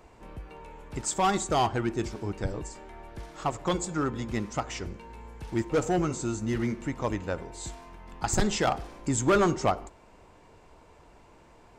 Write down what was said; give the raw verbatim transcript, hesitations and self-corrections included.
Its five-star heritage hotels have considerably gained traction, with performances nearing pre-COVID levels. Essentia is well on track